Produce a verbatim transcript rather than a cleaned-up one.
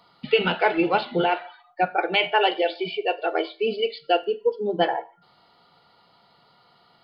sistema cardiovascular que permeta l'exercici de treballs físics de tipus moderat.